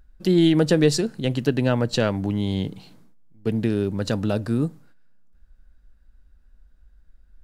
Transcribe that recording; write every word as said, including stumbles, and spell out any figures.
Seperti macam biasa yang kita dengar macam bunyi benda macam belaga.